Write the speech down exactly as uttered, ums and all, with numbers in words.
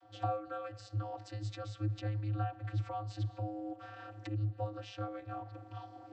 Oh no, it's not, it's just with Jamie Lang because Francis Ball didn't bother showing up.